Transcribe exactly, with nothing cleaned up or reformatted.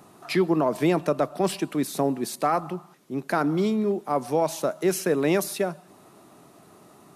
Artigo noventa da Constituição do Estado, encaminho a Vossa Excelência